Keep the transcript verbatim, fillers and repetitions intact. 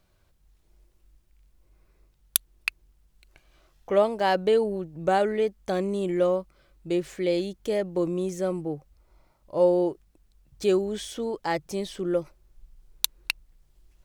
Klɔ́ŋga ɓé wut ɓáwɛ́lɛ́ tán nilɔ́ ɓeflɛ íkɛ bomízɛ́mbou ɔ́ tewúsú atínsúlɔ́.